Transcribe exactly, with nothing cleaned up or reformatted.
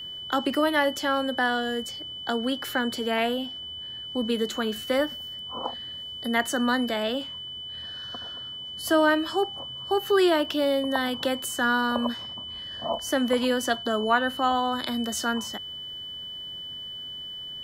I'll be going out of town about a week from today. Will be the twenty-fifth, and that's a Monday. So I'm hope hopefully I can uh, get some some videos of the waterfall and the sunset.